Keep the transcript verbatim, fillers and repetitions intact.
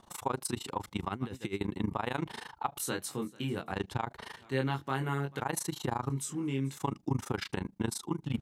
freut sich auf die Wanderferien in Bayern, abseits vom Ehealltag, der nach beinahe dreißig Jahren zunehmend von Unverständnis und Liebe